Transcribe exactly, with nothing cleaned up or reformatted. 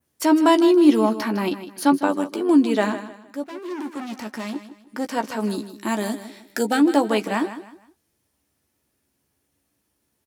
चाम्बानि मिरुआव थानाय चम्पावती मन्दिरा गोबां हिन्दुफोरनि थाखाय गोथार थावनि आरो गोबां दावबायग्रा